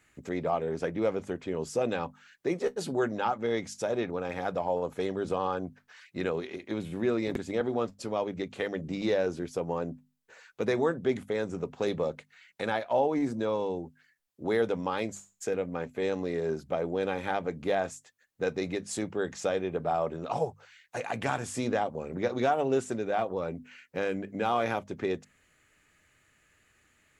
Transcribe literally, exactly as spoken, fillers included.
three daughters. I do have a thirteen-year-old son now. They just were not very excited when I had the Hall of Famers on. You know, it, it was really interesting. Every once in a while, we'd get Cameron Diaz or someone, but they weren't big fans of the playbook. And I always know where the mindset of my family is by when I have a guest that they get super excited about, and oh, I, I got to see that one. We got we got to listen to that one. And now I have to pay attention